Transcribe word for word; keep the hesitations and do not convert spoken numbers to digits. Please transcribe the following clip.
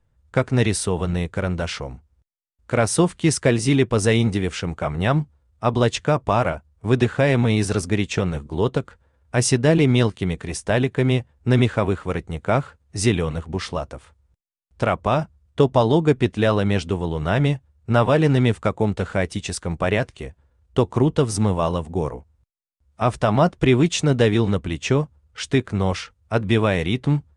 как нарисованные карандашом. Кроссовки скользили по заиндевевшим камням, облачка пара, выдыхаемые из разгоряченных глоток, оседали мелкими кристалликами на меховых воротниках зеленых бушлатов. Тропа то полого петляла между валунами, наваленными в каком-то хаотическом порядке, то круто взмывала в гору. Автомат привычно давил на плечо, штык-нож, отбивая ритм,